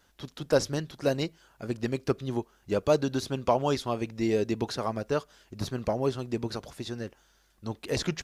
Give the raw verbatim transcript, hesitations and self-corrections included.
toute, toute la semaine, toute l'année, avec des mecs top niveau. Il n'y a pas de deux semaines par mois, ils sont avec des, des boxeurs amateurs, et deux semaines par mois, ils sont avec des boxeurs professionnels. Donc, est-ce que tu